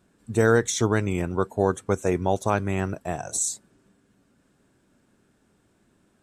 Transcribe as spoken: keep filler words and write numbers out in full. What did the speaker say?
Derek Sherinian records with a multi-man S.